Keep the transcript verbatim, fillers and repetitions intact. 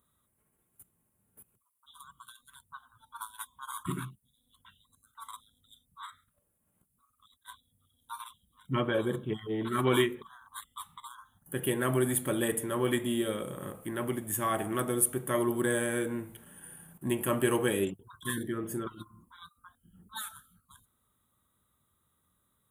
Vabbè, perché il Napoli, perché il Napoli di Spalletti, il Napoli di, eh, il Napoli di Sarri, non ha dato spettacolo pure in- nei campi europei. Champions, no.